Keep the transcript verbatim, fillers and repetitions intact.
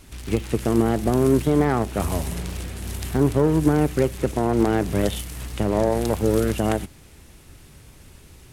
just fickle my bones in alcohol, and fold my brick upon my breast till all the whores I've